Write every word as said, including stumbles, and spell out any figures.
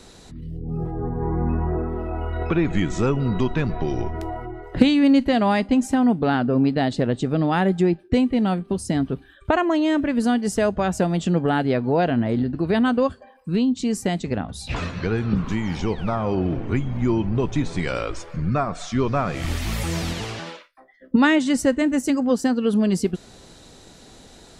Previsão do tempo. Rio e Niterói tem céu nublado, a umidade relativa no ar é de oitenta e nove por cento. Para amanhã, a previsão de céu parcialmente nublado e agora, na Ilha do Governador, vinte e sete graus. Grande Jornal Rio Notícias Nacionais. Mais de setenta e cinco por cento dos municípios